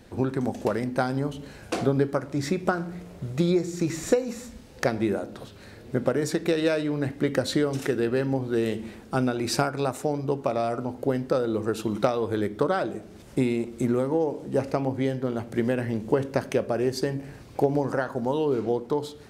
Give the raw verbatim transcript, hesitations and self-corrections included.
los últimos cuarenta años, donde participan dieciséis candidatos. Me parece que ahí hay una explicación que debemos de analizarla a fondo para darnos cuenta de los resultados electorales. Y, y luego ya estamos viendo en las primeras encuestas que aparecen cómo el reacomodo de votos